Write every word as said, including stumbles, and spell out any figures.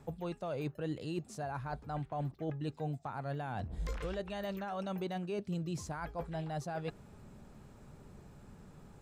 po ito April eighth sa lahat ng pampublikong paaralan. Tulad nga ng naunang binanggit, hindi sakop ng nasabing